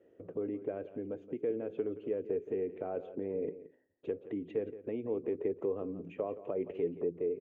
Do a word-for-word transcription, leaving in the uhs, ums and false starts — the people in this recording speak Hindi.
थोड़ी क्लास में मस्ती करना शुरू किया। जैसे क्लास में जब टीचर नहीं होते थे तो हम शॉक फाइट खेलते थे।